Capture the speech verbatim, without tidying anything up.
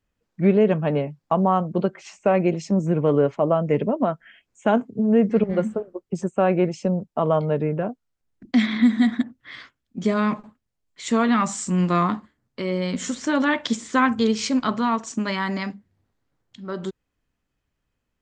gülerim hani aman bu da kişisel gelişim zırvalığı falan derim ama sen ne Hı hı. durumdasın bu kişisel gelişim alanlarıyla? Ya şöyle aslında e, şu sıralar kişisel gelişim adı altında yani böyle